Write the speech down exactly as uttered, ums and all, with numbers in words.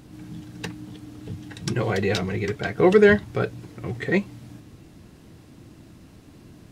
No idea how I'm going to get it back over there, but okay.